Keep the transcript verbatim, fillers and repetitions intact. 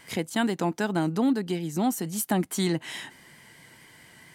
chrétiens détenteurs d'un don de guérison se distinguent-ils ?